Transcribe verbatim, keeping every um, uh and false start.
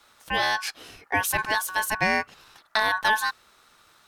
Thresh, or Surface Visitor, and there's a